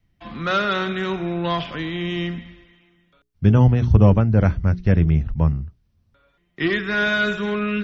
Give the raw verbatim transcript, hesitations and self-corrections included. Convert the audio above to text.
الرحمن الرحیم به نام خداوند رحمتگر مهربان. اذا زل